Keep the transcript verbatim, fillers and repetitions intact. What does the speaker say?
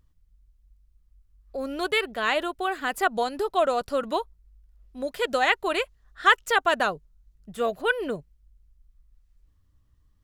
অন্যদের গায়ের ওপর হাঁচা বন্ধ করো, অথর্ব। মুখে দয়া করে হাত চাপা দাও। জঘন্য!